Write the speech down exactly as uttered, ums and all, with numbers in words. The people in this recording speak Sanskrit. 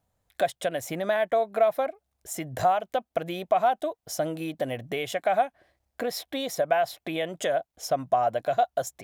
कश्चन सिनेमाटोग्राफर् सिद्धार्थप्रदीपः तु सङ्गीतनिर्देशकः, क्रिस्टी सेबास्टियन् च सम्पादकः अस्ति।